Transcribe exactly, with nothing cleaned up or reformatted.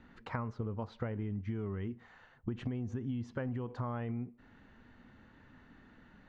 Council of Australian Jewry, which means that you spend your time